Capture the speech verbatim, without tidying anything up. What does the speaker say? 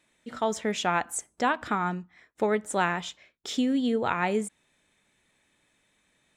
calls her shots dot com forward slash Q U I Z